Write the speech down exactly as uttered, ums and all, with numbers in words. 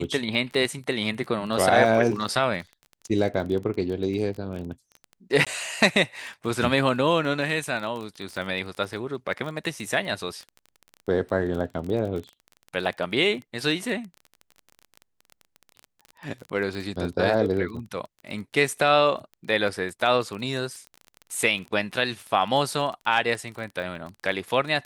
Uch, Inteligente es inteligente cuando uno sabe, porque ¿cuál? uno sabe. Sí la cambió porque yo le dije esa vaina. Pues usted no me dijo, no, no, no es esa, no. Usted usted me dijo, ¿estás seguro? ¿Para qué me metes cizaña, socio? Fue para que la cambiara. Uch. Pues la cambié, eso dice. Bueno, socito, entonces le Dale, socio. pregunto, ¿en qué estado de los Estados Unidos se encuentra el famoso Área cincuenta y uno? ¿California,